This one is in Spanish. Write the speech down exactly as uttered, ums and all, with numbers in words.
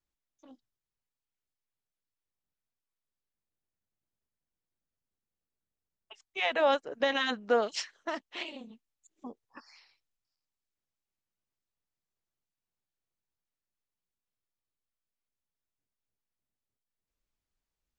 Sí. Quiero de las dos.